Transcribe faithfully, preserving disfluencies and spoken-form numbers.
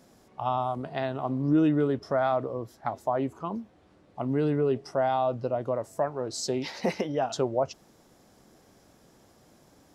Um, and I'm really, really proud of how far you've come. I'm really, really proud that I got a front row seat yeah. to watch